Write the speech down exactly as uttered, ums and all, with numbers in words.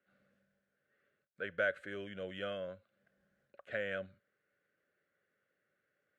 They backfield, you know, Young, Cam.